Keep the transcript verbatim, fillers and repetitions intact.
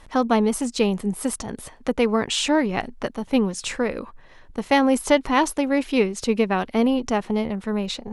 held by Missus Jane's insistence that they weren't sure yet that the thing was true. The family steadfastly refused to give out any definite information.